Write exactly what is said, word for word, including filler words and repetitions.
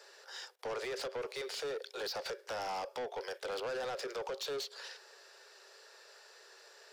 por diez o por quince les afecta poco. Mientras vayan haciendo coches,